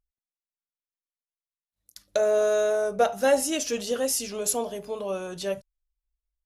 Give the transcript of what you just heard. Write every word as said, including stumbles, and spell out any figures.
Euh, bah vas-y, et je te dirai si je me sens de répondre euh, directement.